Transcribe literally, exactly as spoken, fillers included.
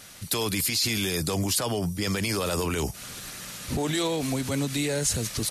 Todo difícil. Don Gustavo, bienvenido a la W. Julio, muy buenos días a tus